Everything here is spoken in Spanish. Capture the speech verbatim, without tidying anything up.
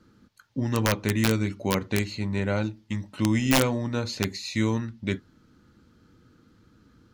Una batería del cuartel general incluía una sección de